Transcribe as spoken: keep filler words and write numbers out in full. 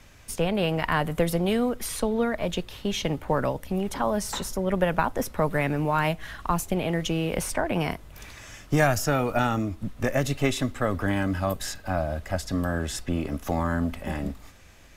Standing uh, that there's a new solar education portal. Can you tell us just a little bit about this program and why Austin Energy is starting it? Yeah, so um, the education program helps uh, customers be informed and